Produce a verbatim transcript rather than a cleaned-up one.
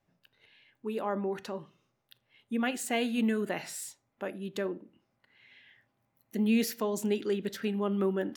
We are mortal. You might say you know this, but you don't. The news falls neatly between one moment